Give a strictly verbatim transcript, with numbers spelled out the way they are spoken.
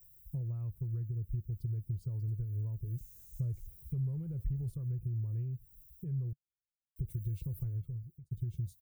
allow for regular people to make themselves independently wealthy. Like, the moment that people start making money in the the traditional financial institutions